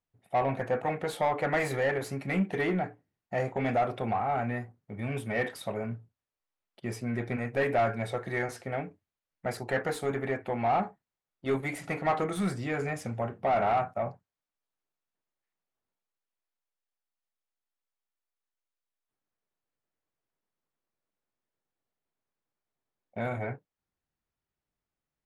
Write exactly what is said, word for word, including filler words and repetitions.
Falam que até para um pessoal que é mais velho, assim, que nem treina, é recomendado tomar, né? Eu vi uns médicos falando que, assim, independente da idade, não é só criança que não, mas qualquer pessoa deveria tomar. E eu vi que você tem que tomar todos os dias, né? Você não pode parar, tal. Aham.